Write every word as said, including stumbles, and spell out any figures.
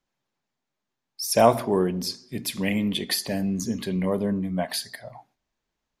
Southwards, its range extends into northern New Mexico.